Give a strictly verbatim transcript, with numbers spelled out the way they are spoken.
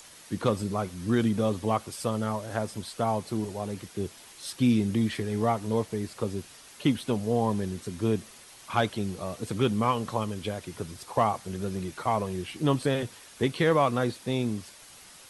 because it like really does block the sun out. It has some style to it while they get to ski and do shit. They rock North Face because it keeps them warm, and it's a good hiking. Uh, it's a good mountain climbing jacket because it's cropped and it doesn't get caught on your shit. You know what I'm saying? They care about nice things